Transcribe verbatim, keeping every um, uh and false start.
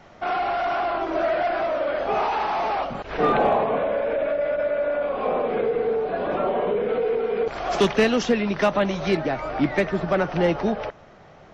Στο τέλος ελληνικά πανηγύρια. Οι παίκτες του Παναθηναϊκού